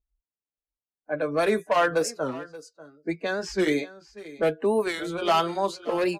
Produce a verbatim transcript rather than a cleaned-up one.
at a very far distance, we can see the two waves will almost cover